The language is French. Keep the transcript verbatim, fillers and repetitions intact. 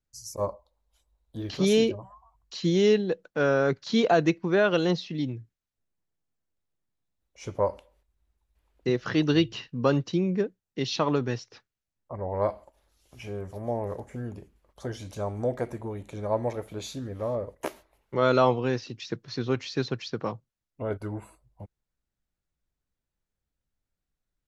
C'est ça. Il est Qui classique, est, hein. qui est, l- euh, qui a découvert l'insuline? Je sais pas. C'est Frédéric Banting et Charles Best. Alors là, j'ai vraiment euh, aucune idée. C'est pour ça que j'ai dit un non catégorique. Généralement, je réfléchis, mais là, Ouais, là, en vrai, si tu sais, pas- c'est soit tu sais, soit tu sais pas. euh, ouais, de ouf.